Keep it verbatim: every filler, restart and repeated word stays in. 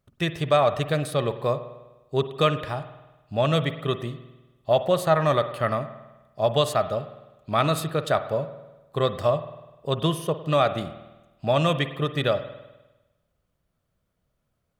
ଥିବା ଅଧିକାଂଶ ଲୋକ ଉତ୍କଣ୍ଠା, ମନୋବିକୃତି, ଅପସାରଣ ଲକ୍ଷଣ, ଅବସାଦ, ମାନସିକ ଚାପ, କ୍ରୋଧ ଓ ଦୁଃସ୍ୱପ୍ନ ଆଦି ମନୋବିକୃତିର